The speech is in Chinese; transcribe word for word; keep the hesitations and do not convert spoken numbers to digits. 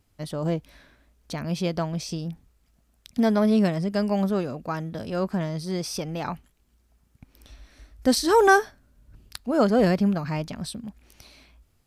的时候会讲一些东西，那东西可能是跟工作有关的，也有可能是闲聊的时候呢，我有时候也会听不懂他在讲什么。